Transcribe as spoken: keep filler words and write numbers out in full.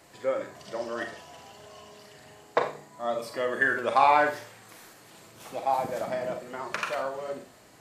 He's done it. Don't drink it. All right, let's go over here to the hive. The hive that I had up in Mount Sourwood.